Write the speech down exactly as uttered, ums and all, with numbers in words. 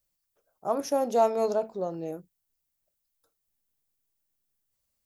Ama şu an cami olarak kullanılıyor.